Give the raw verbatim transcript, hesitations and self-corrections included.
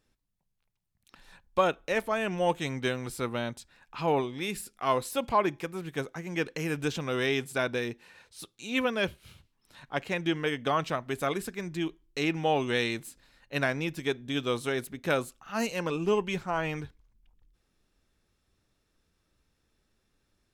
But if I am working during this event, I will at least, I will still probably get this because I can get eight additional raids that day. So even if I can't do Mega Garchomp base, at least I can do eight more raids, and I need to get do those raids because I am a little behind